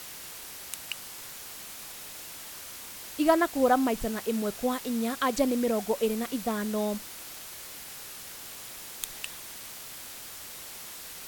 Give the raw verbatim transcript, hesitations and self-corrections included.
igana kura maita na imwe kwa inya, anja ni mirongo iri na ithano.